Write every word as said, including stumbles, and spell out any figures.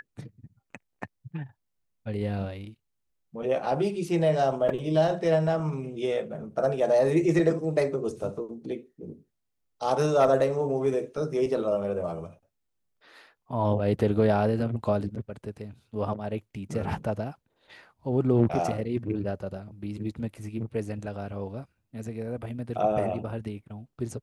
बढ़िया भाई। मुझे अभी किसी ने कहा मणिलाल तेरा नाम ये पता नहीं क्या था, इसी इसी टाइप का कुछ था, तो लाइक आधे से ज्यादा टाइम वो मूवी देखता तो यही चल रहा था मेरे दिमाग में। ओ भाई, तेरे को याद है जब हम कॉलेज में पढ़ते थे, वो हमारा एक टीचर हम्म। आता था और वो लोगों के हाँ। चेहरे ही भूल जाता था, बीच बीच में किसी की भी प्रेजेंट लगा रहा होगा, ऐसे कहता था भाई मैं तेरे को पहली हाँ। बार देख रहा हूँ, फिर सब